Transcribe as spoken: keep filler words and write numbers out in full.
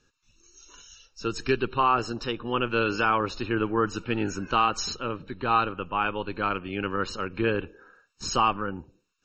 So it's good to pause and take one of those hours to hear the words, opinions, and thoughts of the God of the Bible, the God of the universe, our good, sovereign,